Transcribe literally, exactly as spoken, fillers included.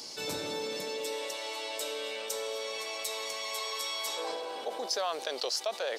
Pokud se vám tento statek